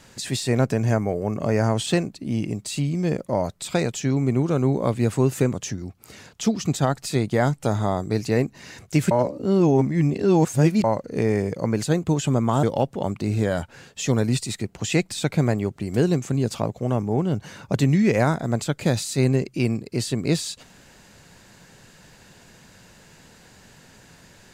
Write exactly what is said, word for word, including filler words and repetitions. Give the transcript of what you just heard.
Hvis vi sender den her morgen, og jeg har jo sendt i en time og treogtyve minutter nu, og vi har fået femogtyve. Tusind tak til jer, der har meldt jer ind. Det er for at øh, melde sig ind på, som er meget op om det her journalistiske projekt. Så kan man jo blive medlem for niogtredive kroner om måneden. Og det nye er, at man så kan sende en sms